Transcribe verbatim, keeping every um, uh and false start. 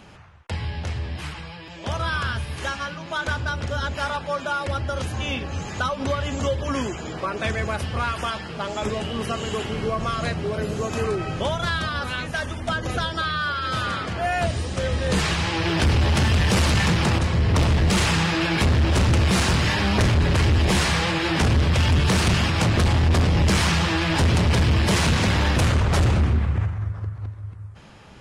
Horas, jangan lupa datang ke acara Polda Water Ski tahun dua ribu dua puluh. Pantai Bebas Prabak tanggal dua puluh sampai dua puluh dua Maret dua ribu dua puluh. Horas, kita jumpa di sana. Hey, okay, okay.